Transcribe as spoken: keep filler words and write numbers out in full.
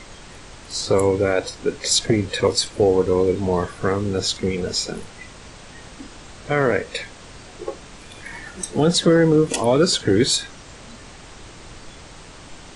so that the screen tilts forward a little more from the screen assembly. Alright, once we remove all the screws,